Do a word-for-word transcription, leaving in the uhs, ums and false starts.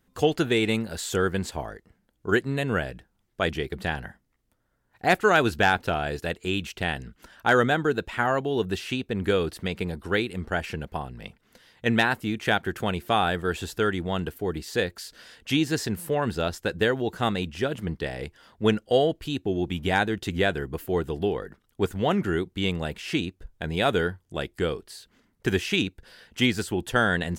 Cultivating a Servant's Heart, written and read by Jacob Tanner. After I was baptized at age ten, I remember the parable of the sheep and goats making a great impression upon me. In Matthew chapter twenty-five, verses thirty-one to forty-six, Jesus informs us that there will come a judgment day when all people will be gathered together before the Lord, with one group being like sheep and the other like goats. To the sheep, Jesus will turn and